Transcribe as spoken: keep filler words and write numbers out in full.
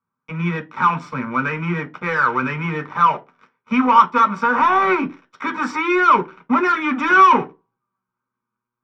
they needed counseling, when they needed care, when they needed help. He walked up and said, "Hey, it's good to see you. When are you due?"